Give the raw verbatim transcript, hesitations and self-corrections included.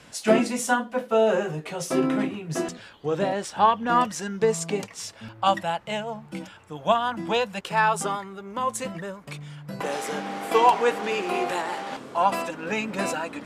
Strangely some prefer the custard creams. Well, there's hobnobs and biscuits of that ilk, the one with the cows on the malted milk. And there's a thought with me that often lingers. I could